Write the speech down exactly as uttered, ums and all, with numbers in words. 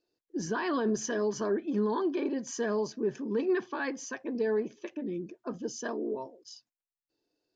Xylem cells are elongated cells with lignified secondary thickening of the cell walls.